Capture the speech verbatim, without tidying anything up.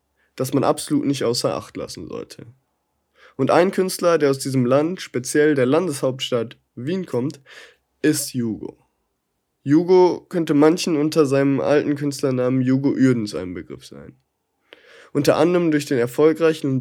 das man absolut nicht außer Acht lassen sollte. Und ein Künstler, der aus diesem Land, speziell der Landeshauptstadt Wien kommt, ist Jugo. Jugo könnte manchen unter seinem alten Künstlernamen Jugo Uerdens ein Begriff sein. Unter anderem durch den erfolgreichen und